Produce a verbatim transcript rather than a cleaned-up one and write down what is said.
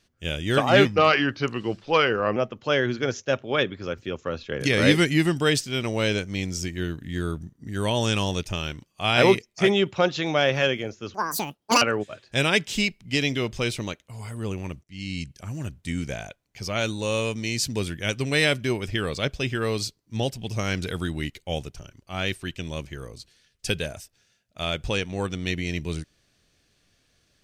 Yeah, you're, so I'm not your typical player. I'm not the player who's going to step away because I feel frustrated. Yeah, right? you've you've embraced it in a way that means that you're you're you're all in all the time. I, I will continue I, punching my head against this wall, sure. no matter what. And I keep getting to a place where I'm like, oh, I really want to be. I want to do that because I love me some Blizzard. The way I do it with Heroes, I play Heroes multiple times every week, all the time. I freaking love Heroes to death. Uh, I play it more than maybe any Blizzard.